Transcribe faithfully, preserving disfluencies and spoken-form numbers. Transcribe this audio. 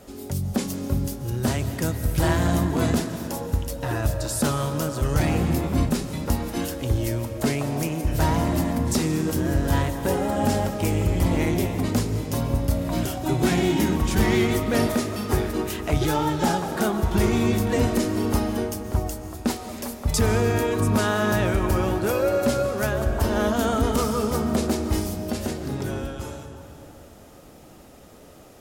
Like a flower after summer's rain, you bring me back to life again. The way you treat me, your love completely turns my world around.